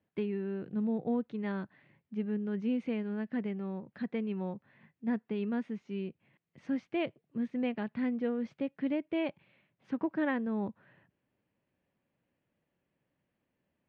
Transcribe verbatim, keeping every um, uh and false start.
っていうのも大きな自分の人生の中での糧にもなっていますし、そして娘が誕生してくれて、そこからの